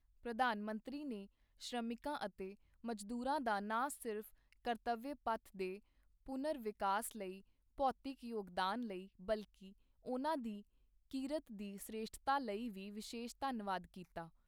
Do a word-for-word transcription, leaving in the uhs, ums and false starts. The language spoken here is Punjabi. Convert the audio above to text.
ਪ੍ਰਧਾਨ ਮੰਤਰੀ ਨੇ ਸ਼੍ਰਮਿਕਾਂ ਅਤੇ ਮਜ਼ਦੂਰਾਂ ਦਾ ਨਾ ਸਿਰਫ਼ ਕਰਤੱਵਯ ਪਥ ਦੇ ਪੁਨਰਵਿਕਾਸ ਲਈ ਭੌਤਿਕ ਯੋਗਦਾਨ ਲਈ ਬਲਕਿ ਉਨ੍ਹਾਂ ਦੀ ਕਿਰਤ ਦੀ ਸ੍ਰੇਸ਼ਠਤਾ ਲਈ ਵੀ ਵਿਸ਼ੇਸ਼ ਧੰਨਵਾਦ ਕੀਤਾ।